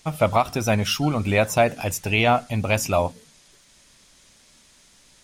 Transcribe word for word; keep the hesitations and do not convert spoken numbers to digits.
Er verbrachte seine Schul- und Lehrzeit als Dreher in Breslau.